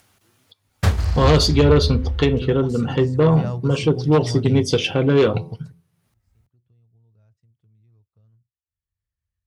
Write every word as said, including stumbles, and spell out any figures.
غاس gar-asen teqqim kra n lemḥibba, maca tluɣ tegnit acḥal aya.